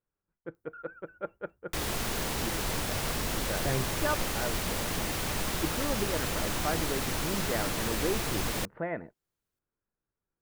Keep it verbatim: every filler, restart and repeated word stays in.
Thanks. Yep. The crew of the Enterprise find a way to beam down and away from the planet.